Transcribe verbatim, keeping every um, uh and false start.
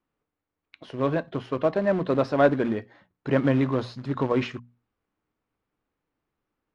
su, to, su Tottenhamu, tada savaitgalį Premier lygos dvikova išvyko